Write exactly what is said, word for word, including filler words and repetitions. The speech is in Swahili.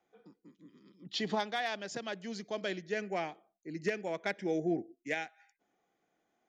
Chief Hangaya amesema juzi kwamba ilijengwa ilijengwa wakati wa uhuru ya